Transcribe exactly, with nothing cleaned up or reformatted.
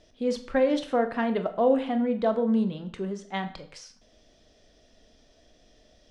He is praised for a kind of O. Henry double meaning to his antics.